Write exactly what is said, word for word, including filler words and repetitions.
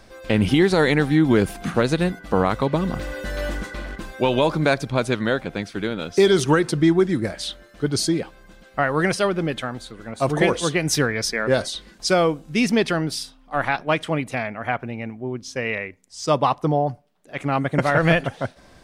And here's our interview with President Barack Obama. Well, welcome back to Pod Save America. Thanks for doing this. It is great to be with you guys. Good to see you. All right, we're going to start with the midterms. So we're going to. Of we're course, getting, we're getting serious here. Yes. So these midterms are ha- like twenty ten are happening in, we would say, a suboptimal economic environment.